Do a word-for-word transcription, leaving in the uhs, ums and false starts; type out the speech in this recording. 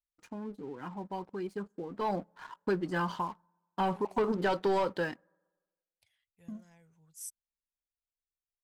充足，然后包括一些活动会比较好，呃，会会比较多，对。原来如此。